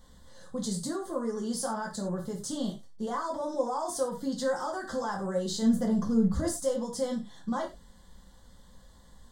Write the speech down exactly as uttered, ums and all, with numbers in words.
which is due for release on October fifteenth. The album will also feature other collaborations that include Chris Stapleton, Mike